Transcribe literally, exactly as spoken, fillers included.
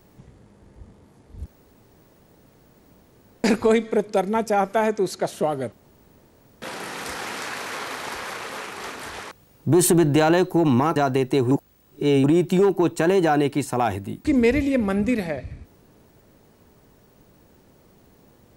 अगर कोई प्रत्युत्तरना चाहता है तो उसका स्वागत। विश्वविद्यालय को मान्यता देते हुए रीतियों को चले जाने की सलाह दी कि मेरे लिए मंदिर है,